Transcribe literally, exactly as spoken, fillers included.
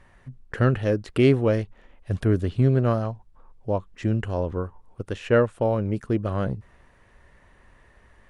Turned heads gave way, and through the human aisle walked June Tolliver, with the sheriff following meekly behind.